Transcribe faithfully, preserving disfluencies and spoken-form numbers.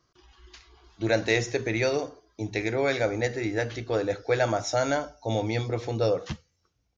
Durante este período integró el gabinete didáctico de la Escuela Massana como miembro fundador.